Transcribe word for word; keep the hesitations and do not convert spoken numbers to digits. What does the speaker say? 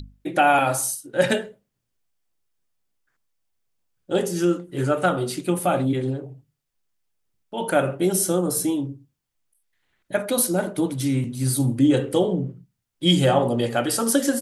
Tá, antes de, exatamente, o que que eu faria, né? Pô, cara, pensando assim, é porque o cenário todo de, de zumbi é tão irreal na minha cabeça. A não ser que você